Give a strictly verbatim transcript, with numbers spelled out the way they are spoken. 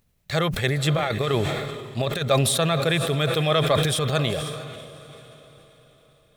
ଠାରୁ ଫେରିଯିବା ଆଗରୁ ମୋତେ ଦଂଶନ କରି ତୁମେ ତୁମର ପ୍ରତିଶୋଧ ନିଅ।